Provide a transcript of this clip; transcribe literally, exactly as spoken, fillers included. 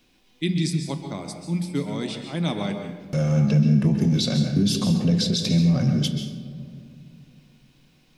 in diesem Podcast und für euch einarbeiten. Äh, denn Doping ist ein höchst komplexes Thema, ein höchst